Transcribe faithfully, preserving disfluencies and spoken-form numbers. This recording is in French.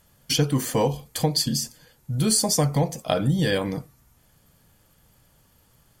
Château Fort, trente-six, deux cent cinquante à Lyernes